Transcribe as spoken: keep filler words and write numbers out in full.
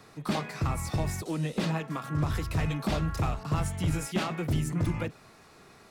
Cock-Hass, hoffst ohne Inhalt machen, mach ich keinen Konter. Hast dieses Jahr bewiesen, du be